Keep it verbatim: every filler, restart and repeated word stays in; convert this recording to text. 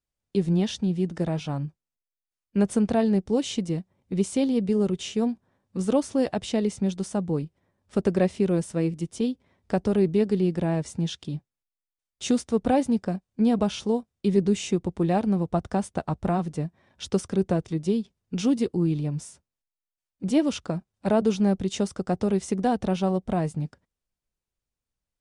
и внешний вид горожан. На центральной площади веселье било ручьем, взрослые общались между собой, фотографируя своих детей, которые бегали, играя в снежки. Чувство праздника не обошло и ведущую популярного подкаста о правде, что скрыто от людей, Джуди Уильямс. Девушка, радужная прическа которой всегда отражала праздник,